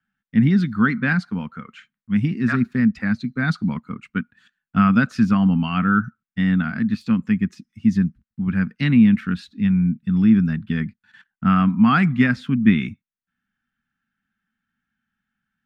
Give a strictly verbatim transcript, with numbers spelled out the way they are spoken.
And he is a great basketball coach. I mean, he is yeah. a fantastic basketball coach, but uh, that's his alma mater. And I just don't think it's he's in would have any interest in in leaving that gig. Um, my guess would be